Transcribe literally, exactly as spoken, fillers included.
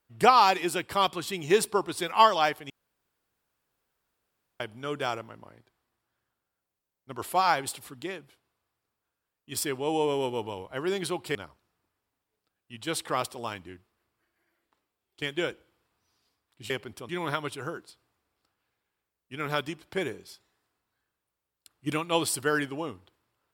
God is accomplishing his purpose in our life, and he, I have no doubt in my mind. Number five is to forgive. You say, whoa, whoa, whoa, whoa, whoa, whoa. Everything's okay now. You just crossed a line, dude. Can't do it. Because you don't know how much it hurts. You don't know how deep the pit is. You don't know the severity of the wound.